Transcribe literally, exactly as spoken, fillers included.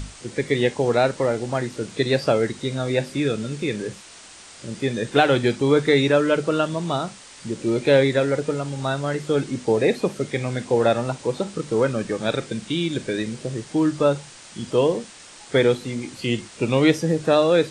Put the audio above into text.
Él te quería cobrar por algo, Marisol quería saber quién había sido, ¿no entiendes? ¿No entiendes? Claro, yo tuve que ir a hablar con la mamá, yo tuve que ir a hablar con la mamá de Marisol y por eso fue que no me cobraron las cosas, porque bueno, yo me arrepentí, le pedí muchas disculpas y todo, pero si, si tú no hubieses estado eso,